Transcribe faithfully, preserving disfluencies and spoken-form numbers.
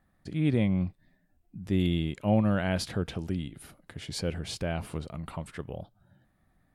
eating, the owner asked her to leave because she said her staff was uncomfortable.